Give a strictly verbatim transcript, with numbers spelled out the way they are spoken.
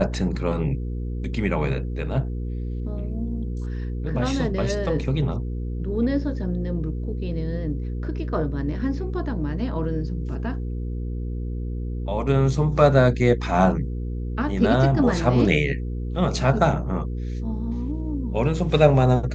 같은 그런 느낌이라고 해야 되나? 어, 음. 맛있어, 맛있던 그러면은 기억이 나. 논에서 잡는 물고기는 크기가 얼마네? 한 손바닥만 해? 어른 손바닥? 어른 손바닥의 아, 되게 반이나 뭐 사 분의 쬐끄맣네. 일. 어, 작아. 어. 어, 어른 손바닥만한